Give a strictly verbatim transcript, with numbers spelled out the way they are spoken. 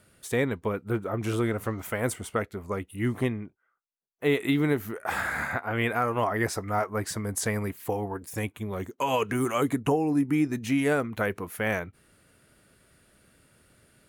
stand it, but I'm just looking at it from the fans' perspective. Like, you can, even if, I mean, I don't know, I guess I'm not like some insanely forward thinking, like, oh, dude, I could totally be the G M type of fan.